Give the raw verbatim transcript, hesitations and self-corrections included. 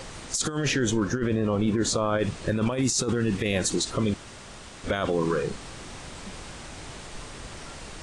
Skirmishers were driven in on either side, and the mighty Southern advance was coming to battle array.